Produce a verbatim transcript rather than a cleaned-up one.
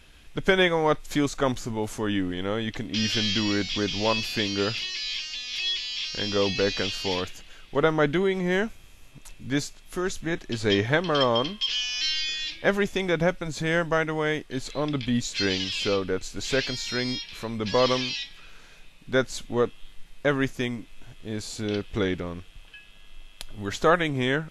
depending on what feels comfortable for you, you know. You can even do it with one finger and go back and forth. What am I doing here? This first bit is a hammer on. Everything that happens here, by the way, is on the B string. So that's the second string from the bottom. That's what everything is uh, played on. We're starting here